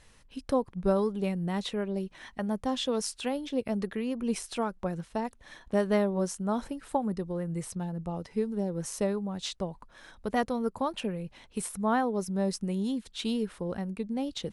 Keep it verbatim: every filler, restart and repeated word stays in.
He talked boldly and naturally, and Natasha was strangely and agreeably struck by the fact that there was nothing formidable in this man about whom there was so much talk, but that on the contrary his smile was most naive, cheerful, and good-natured.